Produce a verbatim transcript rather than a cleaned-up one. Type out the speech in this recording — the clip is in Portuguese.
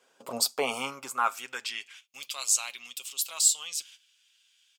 uns perrengues na vida de muito azar e muitas frustrações.